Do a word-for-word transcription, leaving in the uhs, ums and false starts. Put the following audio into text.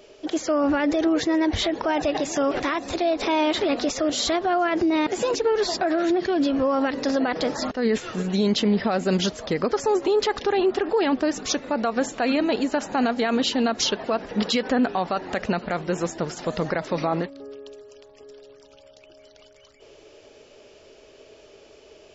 Jakie są owady różne na przykład, jakie są Tatry też, jakie są drzewa ładne. Zdjęcia po prostu różnych ludzi było warto zobaczyć. To jest zdjęcie Michała Zembrzyckiego. To są zdjęcia, które intrygują. To jest przykładowe. Stajemy i zastanawiamy się na przykład, gdzie ten owad tak naprawdę został sfotografowany.